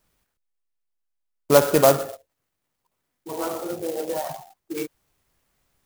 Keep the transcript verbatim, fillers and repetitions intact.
plus के बाद